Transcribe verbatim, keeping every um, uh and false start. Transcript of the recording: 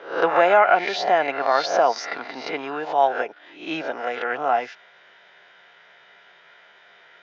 the way our understanding of ourselves can continue evolving, even later in life.